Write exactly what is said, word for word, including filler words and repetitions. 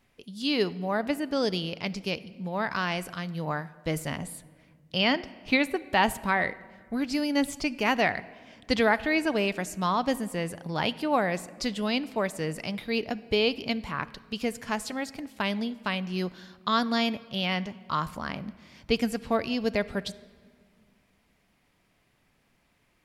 you more visibility and to get more eyes on your business. And here's the best part. We're doing this together. The directory is a way for small businesses like yours to join forces and create a big impact because customers can finally find you online and offline. They can support you with their purchase